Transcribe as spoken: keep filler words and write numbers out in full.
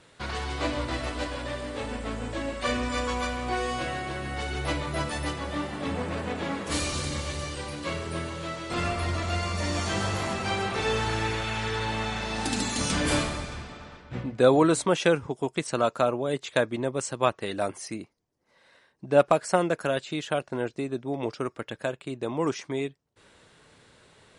د ولسمشر حقوقي سلاکار وایي چې کابینه به سبا ته اعلان سي. د پاکستان د کراچۍ ښار ته نږدې د دوو موټرو په ټکر کې د مړو شمېر